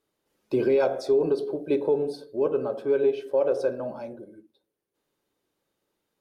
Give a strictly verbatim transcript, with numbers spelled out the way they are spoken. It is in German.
Die Reaktion des Publikums wurde natürlich vor der Sendung eingeübt.